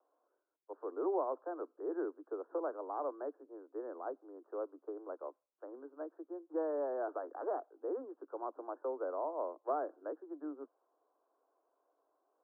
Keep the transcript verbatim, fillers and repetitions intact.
But for a little while, I was kind of bitter because I felt like a lot of Mexicans didn't like me until I became like a famous Mexican. Yeah, yeah, yeah. Like I got, they didn't used to come out to my shows at all. Right. Mexican dudes were